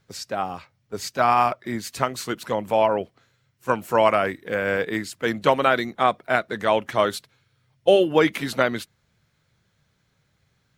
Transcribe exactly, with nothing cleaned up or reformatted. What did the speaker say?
The Star. The Star, his tongue slip's gone viral from Friday. Uh, he's been dominating up at the Gold Coast all week. His name is